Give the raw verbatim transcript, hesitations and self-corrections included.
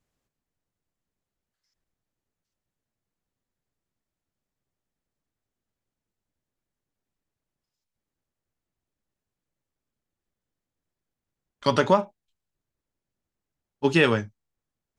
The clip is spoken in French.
Quand t'as quoi? Ok, ouais.